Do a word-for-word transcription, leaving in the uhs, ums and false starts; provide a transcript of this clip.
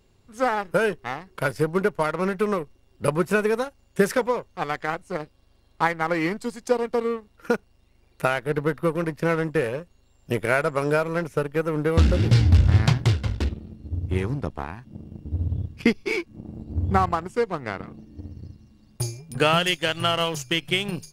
Sir కాసేపు ఉంటే పాడమన్నట్టున్నావు, డబ్బు వచ్చినది కదా తీసుకపో. అలా కాదు సార్, ఆయన అలా ఏం చూసి ఇచ్చారంటారు? తాకట్టు పెట్టుకోకుండా ఇచ్చినాడంటే నీ కాడ బంగారం లాంటి సరికేదో ఉండే ఉంటుంది. ఏముందప్పా? నా మనసే బంగారం. గాలి గన్నారావు స్పీకింగ్.